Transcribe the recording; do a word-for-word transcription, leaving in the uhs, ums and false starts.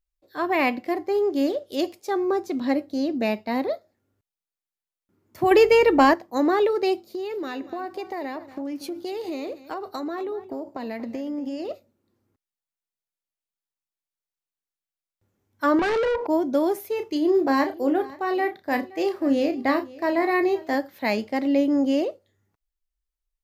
अब ऐड कर देंगे एक चम्मच भर के बैटर। थोड़ी देर बाद अमालू देखिए मालपुआ की तरह फूल चुके हैं। अब अमालू को पलट देंगे। अमालू को दो से तीन बार उलट पलट करते हुए डार्क कलर आने तक फ्राई कर लेंगे।